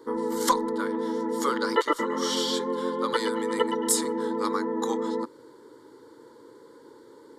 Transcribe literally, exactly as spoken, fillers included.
Fuck deg, føl deg ikke for noe shit. La meg gjøre min egen ting, la meg gå.